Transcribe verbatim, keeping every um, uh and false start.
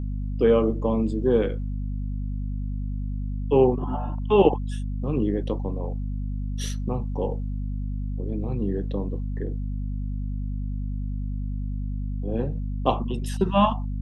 とやる感じで、と、と、何入れたかな。なんか、これ何入れたんだっけ。えあ、三つ葉